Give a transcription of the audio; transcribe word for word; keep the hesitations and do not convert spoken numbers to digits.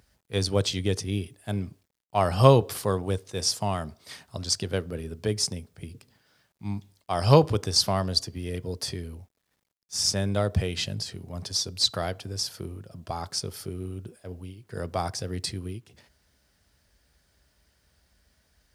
is what you get to eat. And our hope for with this farm, I'll just give everybody the big sneak peek. Our hope with this farm is to be able to send our patients who want to subscribe to this food a box of food a week or a box every two weeks.